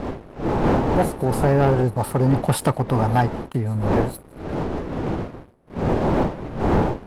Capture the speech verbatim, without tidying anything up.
安く抑えられればそれに越したことがないっていうので、